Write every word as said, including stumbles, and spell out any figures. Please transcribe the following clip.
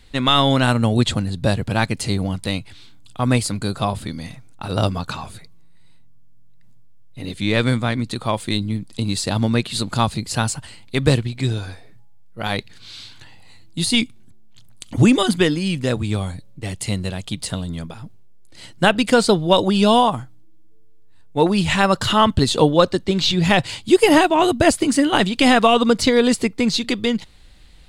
In my own, I don't know which one is better, but I can tell you one thing. I'll make some good coffee, man. I love my coffee. And if you ever invite me to coffee and you and you say, I'm going to make you some coffee, Sasa, it better be good, right? You see, we must believe that we are that ten that I keep telling you about. Not because of what we are, what we have accomplished, or what the things you have. You can have all the best things in life. You can have all the materialistic things. You could be